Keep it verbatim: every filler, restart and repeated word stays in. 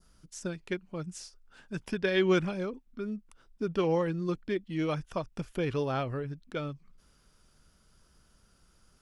second once. And today when I opened the door and looked at you, I thought the fatal hour had come.